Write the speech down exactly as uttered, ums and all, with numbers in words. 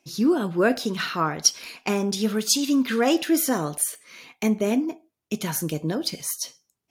You are working hard and you're achieving great results, and then it doesn't get noticed.